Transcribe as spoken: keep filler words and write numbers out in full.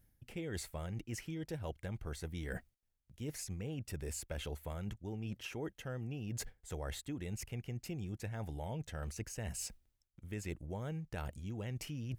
CARES Fund is here to help them persevere. Gifts made to this special fund will meet short-term needs so our students can continue to have long-term success. Visit one dot U N T